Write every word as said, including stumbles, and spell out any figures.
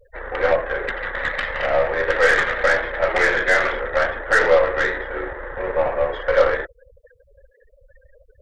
We ought to. Uh, we, the British and French, uh, we, the Germans and the French, pretty well agreed to move on those failures.